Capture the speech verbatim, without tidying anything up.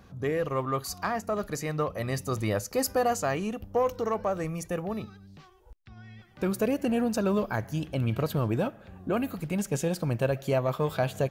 de Roblox ha estado creciendo en estos días. ¿Qué esperas a ir por tu ropa de míster Bunny? ¿Te gustaría tener un saludo aquí en mi próximo video? Lo único que tienes que hacer es comentar aquí abajo hashtag